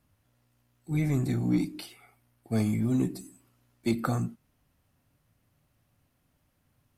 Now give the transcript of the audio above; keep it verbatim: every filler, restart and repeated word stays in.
Within the week, when Unity began